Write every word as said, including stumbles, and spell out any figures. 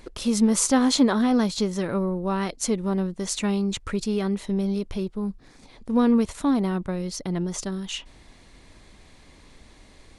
His moustache and eyelashes are all white, said one of the strange, pretty, unfamiliar people. The one with fine eyebrows and a moustache.